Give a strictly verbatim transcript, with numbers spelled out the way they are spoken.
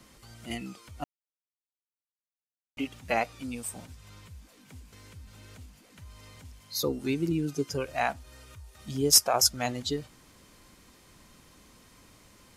and update it back in your phone. So we will use the third app, E S Task Manager.